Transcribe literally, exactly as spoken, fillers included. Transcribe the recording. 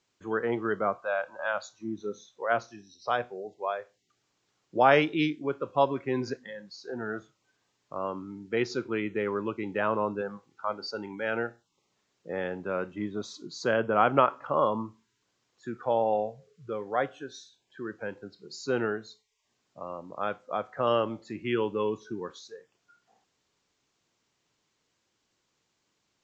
were angry about that and asked Jesus, or asked his disciples, why, why eat with the publicans and sinners? Um, basically, they were looking down on them in a condescending manner. And uh, Jesus said that I've not come to call the righteous to repentance, but sinners. Um, I've, I've come to heal those who are sick.